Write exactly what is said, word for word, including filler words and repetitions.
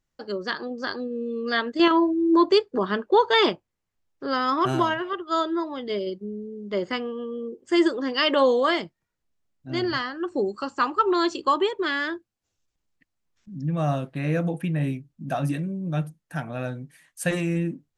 kiểu dạng dạng làm theo mô típ của Hàn Quốc ấy, là hot boy À, hot girl xong rồi để để thành xây dựng thành idol ấy, nên à. là nó phủ khắp- sóng khắp nơi, chị có biết mà. Nhưng mà cái bộ phim này đạo diễn nói thẳng là xây